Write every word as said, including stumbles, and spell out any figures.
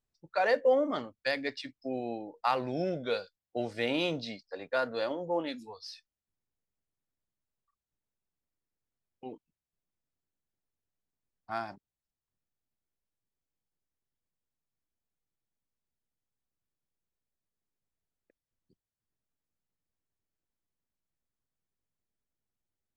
O cara é bom, mano. Pega, tipo, aluga ou vende, tá ligado? É um bom negócio. Pô, ah,